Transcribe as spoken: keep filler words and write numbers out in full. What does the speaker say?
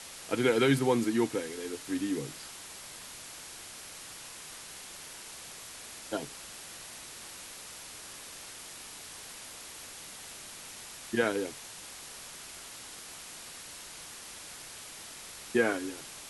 I don't know, are those the ones that you're playing? Are they the three D ones? Yeah. Yeah, yeah. Yeah, yeah.